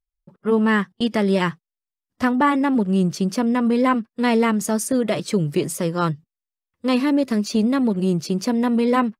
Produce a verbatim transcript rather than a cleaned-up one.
Roma, Italia. Tháng ba năm một nghìn chín trăm năm mươi lăm, Ngài làm giáo sư Đại chủng Viện Sài Gòn. Ngày hai mươi tháng chín năm một nghìn chín trăm năm mươi lăm,